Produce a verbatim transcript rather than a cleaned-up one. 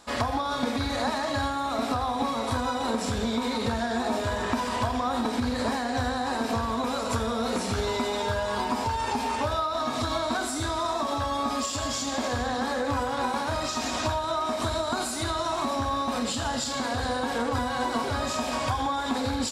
Aman bir ele dağıtız yine, aman bir ele dağıtız yine. Bakız yok şaşırmış, bakız yok şaşırmış.